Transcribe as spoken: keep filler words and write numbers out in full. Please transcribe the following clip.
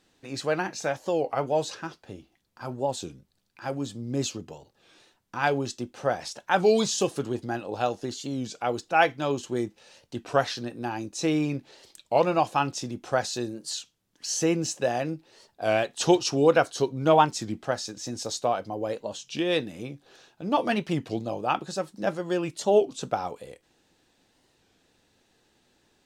is when actually I thought I was happy. I wasn't. I was miserable. I was depressed. I've always suffered with mental health issues. I was diagnosed with depression at nineteen, on and off antidepressants since then. Uh, touch wood, I've took no antidepressants since I started my weight loss journey. And not many people know that because I've never really talked about it.